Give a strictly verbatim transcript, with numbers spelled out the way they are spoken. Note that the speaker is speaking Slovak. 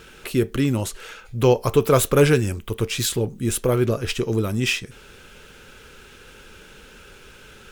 aký je prínos do, a to teraz preženiem, toto číslo je spravidla ešte oveľa nižšie.